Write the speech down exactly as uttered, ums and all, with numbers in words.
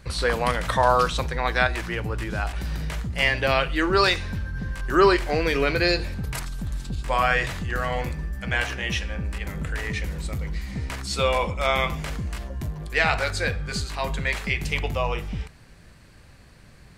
say along a car or something like that, you'd be able to do that. And uh, you're really, you're really only limited by your own imagination and, you know, creation or something. So um, yeah, that's it. This is how to make a table dolly.